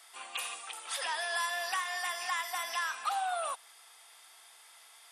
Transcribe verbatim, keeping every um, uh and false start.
La la la la la la la. Ooh.